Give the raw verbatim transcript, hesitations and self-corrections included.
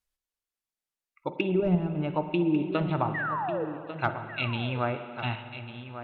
ก๊อปปี้ด้วยนะครับมันจะก๊อปปี้ต้นฉบับครับอันนี้ไว้อ่า